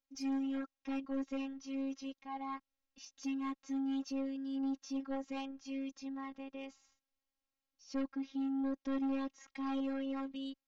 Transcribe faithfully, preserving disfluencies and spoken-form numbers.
じゅうよっかごぜんじゅうじからしちがつにじゅうににちごぜんじゅうじまでです。食品の取り扱い及び